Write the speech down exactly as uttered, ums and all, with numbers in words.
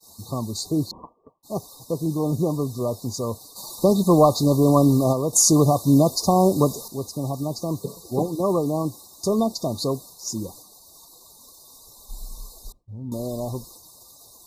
conversation. That can go in a number of directions. So thank you for watching, everyone. Uh, let's see what happens next time. What What's going to happen next time? Won't know right now until next time. So see ya. Oh, man, I hope...